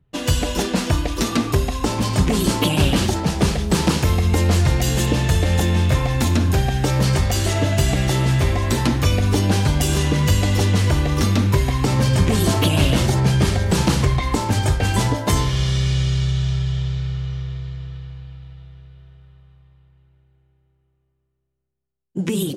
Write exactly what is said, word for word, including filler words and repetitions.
B